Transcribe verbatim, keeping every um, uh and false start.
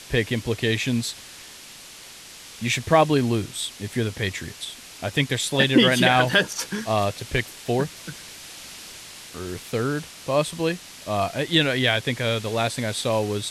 pick implications, you should probably lose if you're the Patriots. I think they're slated right yeah, now uh, to pick fourth or third, possibly. Uh, you know, yeah, I think uh, the last thing I saw was